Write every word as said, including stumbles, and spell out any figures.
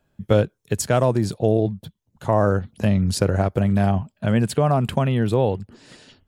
but it's got all these old car things that are happening now. I mean, it's going on twenty years old.